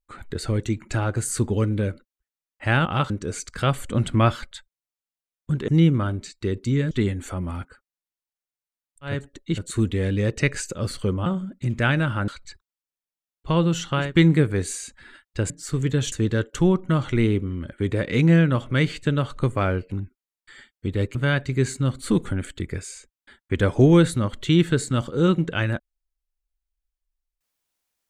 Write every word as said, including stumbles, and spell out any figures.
des heutigen Tages zugrunde. Herr, acht ist Kraft und Macht, und niemand, der dir stehen vermag. Schreibt ich dazu der Lehrtext aus Römer in deiner Hand. Paulus schreibt, ich bin gewiss, dass zu widerstehen weder Tod noch Leben, weder Engel noch Mächte noch Gewalten, weder Gegenwärtiges noch Zukünftiges, weder Hohes noch Tiefes noch irgendeine